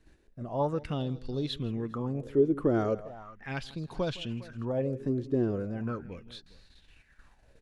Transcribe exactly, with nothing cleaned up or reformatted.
And all the time, policemen were going through the crowd, asking questions and writing things down in their notebooks.